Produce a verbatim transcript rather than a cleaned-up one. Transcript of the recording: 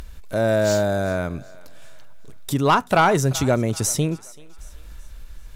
É, que lá atrás, antigamente, assim,